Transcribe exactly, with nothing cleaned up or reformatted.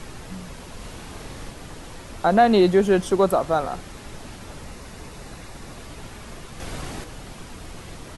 啊，那你就是吃过早饭了？